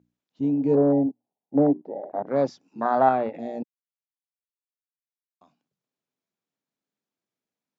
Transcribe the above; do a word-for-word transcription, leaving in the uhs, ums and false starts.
hingga Res Malai and